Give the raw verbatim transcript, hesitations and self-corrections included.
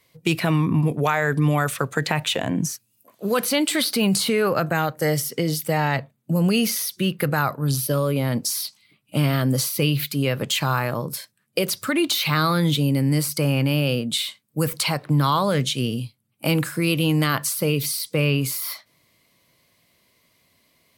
become wired more for protections. What's interesting, too, about this is that when we speak about resilience and the safety of a child, it's pretty challenging in this day and age with technology and creating that safe space.